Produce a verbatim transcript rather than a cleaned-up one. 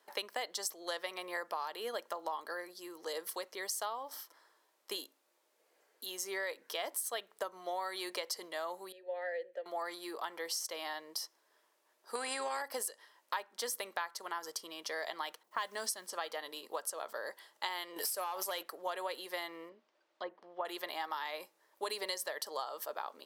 I think that just living in your body, like the longer you live with yourself, the easier it gets. Like the more you get to know who you are, the more you understand who you are. Because I just think back to when I was a teenager and like had no sense of identity whatsoever. And so I was like, what do I even, like, what even am I? What even is there to love about me?